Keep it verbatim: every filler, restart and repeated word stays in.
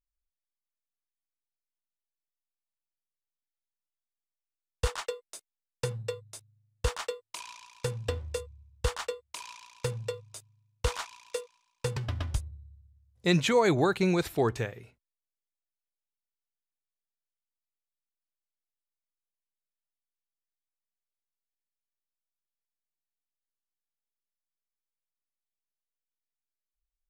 Enjoy working with Forte.